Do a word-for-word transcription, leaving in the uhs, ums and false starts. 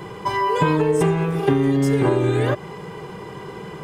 Nancy.